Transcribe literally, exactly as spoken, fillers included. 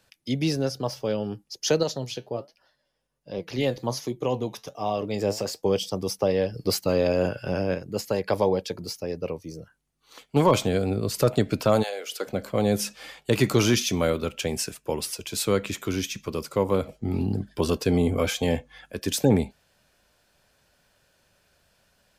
i biznes ma swoją sprzedaż na przykład, klient ma swój produkt, a organizacja społeczna dostaje, dostaje, dostaje kawałeczek, dostaje darowiznę. No właśnie, ostatnie pytanie już tak na koniec. Jakie korzyści mają darczyńcy w Polsce? Czy są jakieś korzyści podatkowe poza tymi właśnie etycznymi?